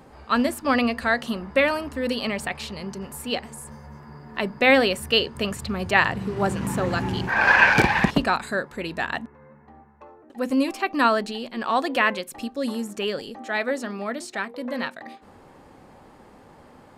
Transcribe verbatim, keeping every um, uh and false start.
On this morning, a car came barreling through the intersection and didn't see us. I barely escaped thanks to my dad, who wasn't so lucky. He got hurt pretty bad. With new technology and all the gadgets people use daily, drivers are more distracted than ever.